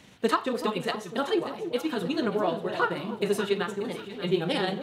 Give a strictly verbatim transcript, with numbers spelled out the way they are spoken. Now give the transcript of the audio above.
The top jokes don't exist, and I'll tell you why. It's because we live in a world where topping is associated with masculinity, and being a man